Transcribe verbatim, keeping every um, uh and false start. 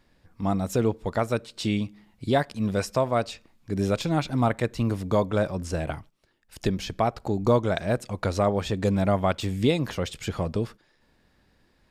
Ma na celu pokazać Ci, jak inwestować, gdy zaczynasz e-marketing w Google od zera. W tym przypadku Google Ads okazało się generować większość przychodów,